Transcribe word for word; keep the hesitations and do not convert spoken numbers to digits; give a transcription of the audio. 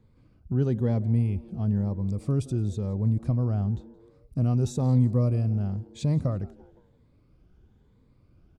really grabbed me on your album. The first is uh, When You Come Around, and on this song you brought in uh, Shankar to